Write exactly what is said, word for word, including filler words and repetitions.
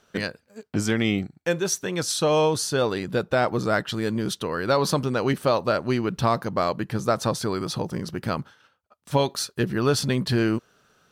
it. Is there any... And this thing is so silly that that was actually a news story. That was something that we felt that we would talk about because that's how silly this whole thing has become. Folks, if you're listening to